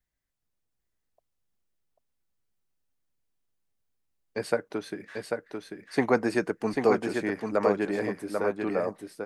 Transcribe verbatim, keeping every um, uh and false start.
Exacto, sí. Exacto, sí. cincuenta y siete punto ocho, sí. La mayoría de gente está de tu lado.